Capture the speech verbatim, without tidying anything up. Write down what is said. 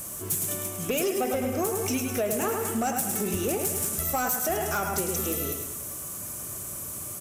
Bell button को click करना मत भूलिए फास्टर अपडेट के लिए।